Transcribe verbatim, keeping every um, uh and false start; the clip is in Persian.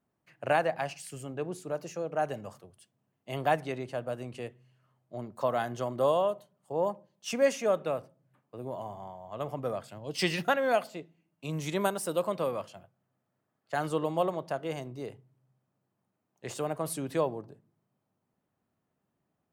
رد اشک سوزونده بود، صورتش رو رد انداخته بود، اینقدر گریه کرد بعد اینکه اون کارو انجام داد. خب چی بهش یاد داد؟ خدا گفت آها حالا میخوام ببخشم. چجوری منو میبخشی؟ اینجوری منو صدا کن تا ببخشم. کنز المال متقی هندیه، اشتباه نکن سیوطی آورده.